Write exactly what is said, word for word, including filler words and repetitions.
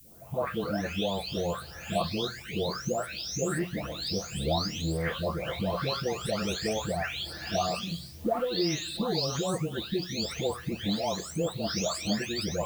Tucker and the Wild Fork have both scored just just one year ago. Now, Tucker some of the forecast. Uh, Friday is cooler, relatively speaking, of course, peak from August, still temperature about ten degrees above